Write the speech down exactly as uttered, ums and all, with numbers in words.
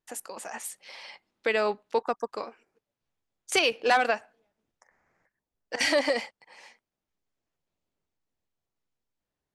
esas cosas. Pero poco a poco. Sí, la verdad.